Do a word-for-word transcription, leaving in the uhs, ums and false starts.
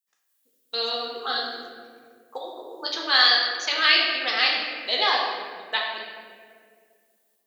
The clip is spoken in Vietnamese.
Ừ, nhưng mà cũng cũng nói chung là xem hay, phim này hay. Đấy là đặt